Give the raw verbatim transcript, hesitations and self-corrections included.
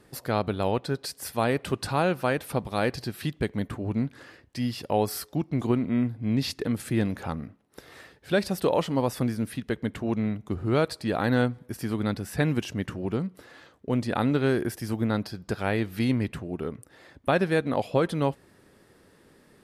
Aufgabe lautet, zwei total weit verbreitete Feedback-Methoden, die ich aus guten Gründen nicht empfehlen kann. Vielleicht hast du auch schon mal was von diesen Feedback-Methoden gehört. Die eine ist die sogenannte Sandwich-Methode und die andere ist die sogenannte drei W Methode. Beide werden auch heute noch